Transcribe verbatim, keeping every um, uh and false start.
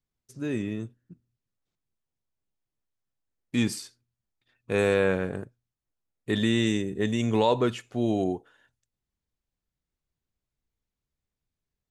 Isso daí. Isso. É, ele, ele engloba, tipo.